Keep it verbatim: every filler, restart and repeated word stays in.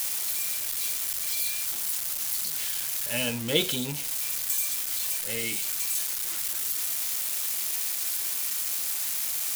and making a